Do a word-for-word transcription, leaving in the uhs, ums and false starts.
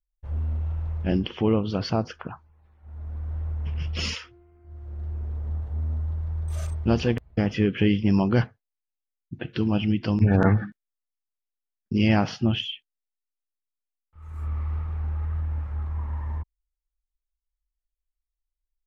and full of zasadzka. Dlaczego ja ciebie przejść nie mogę? Wytłumacz mi tą nie. niejasność.